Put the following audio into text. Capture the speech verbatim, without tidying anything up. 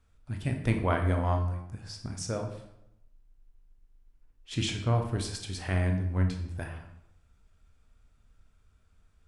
I can't think why I go on like this myself. She shook off her sister's hand and went into the house.